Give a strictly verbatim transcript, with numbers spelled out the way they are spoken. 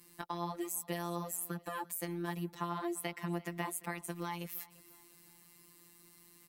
All the spills, slip-ups, and muddy paws that come with the best parts of life.